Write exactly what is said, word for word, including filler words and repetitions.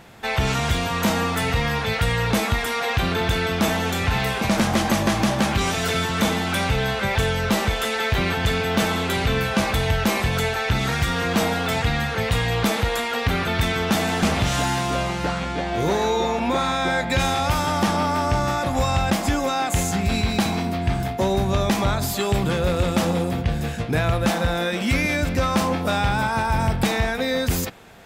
Now that a year's gone by,